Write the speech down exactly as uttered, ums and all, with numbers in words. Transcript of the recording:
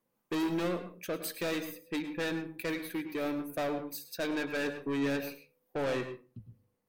Beuno, Trotsciaeth, Peipen, Cerrig Llwydion, Ffawt, Tangnefedd, Fwyell, Hoe.